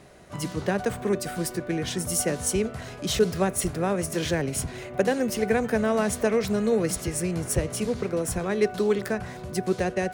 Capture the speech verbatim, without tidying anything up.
Депутатов, против выступили шестьдесят семь, еще двадцать два воздержались. По данным телеграм-канала «Осторожно, новости», за инициативу проголосовали только депутаты от